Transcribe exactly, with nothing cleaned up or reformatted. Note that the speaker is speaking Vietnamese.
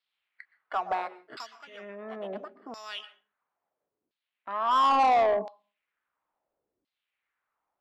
Còn bạc không có dùng tại vì nó mắc thôi. Ồ. Oh.